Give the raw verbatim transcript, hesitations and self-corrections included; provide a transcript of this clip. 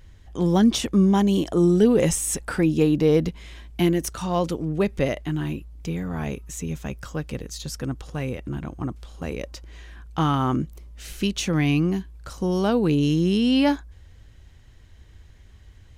Lunch Money Lewis created, and it's called Whip It. And I dare I see if I click it, it's just going to play it, and I don't want to play it. Um, featuring Chloe